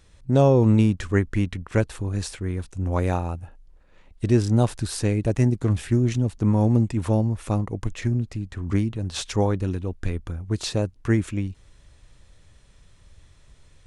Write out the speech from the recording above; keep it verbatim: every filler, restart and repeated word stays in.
No need to repeat the dreadful history of the Noyade. It is enough to say that in the confusion of the moment Yvonne found opportunity to read and destroy the little paper, which said briefly,